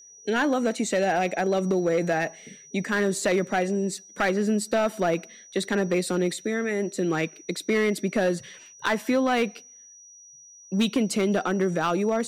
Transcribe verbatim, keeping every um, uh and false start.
And I love that you say that. Like, I love the way that you kind of set your prizes, prizes and stuff, like, just kind of based on experiments and, like, experience, because I feel like we can tend to undervalue our,